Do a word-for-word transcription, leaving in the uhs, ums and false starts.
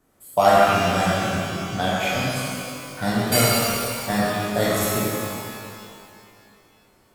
Fighting mansions, enter and exit.